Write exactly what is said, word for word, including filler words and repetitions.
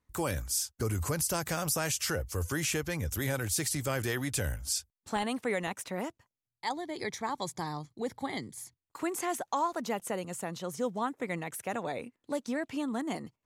Quince. Go to quince.com slash trip for free shipping and three sixty-five day returns. Planning for your next trip? Elevate your travel style with Quince. Quince has all the jet-setting essentials you'll want for your next getaway, like European linen,